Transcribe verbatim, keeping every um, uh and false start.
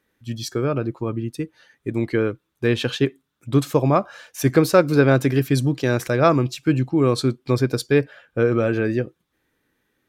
du discover, de la découvrabilité, et donc euh, d'aller chercher d'autres formats. C'est comme ça que vous avez intégré Facebook et Instagram, un petit peu du coup dans, ce, dans cet aspect, euh, bah, j'allais dire,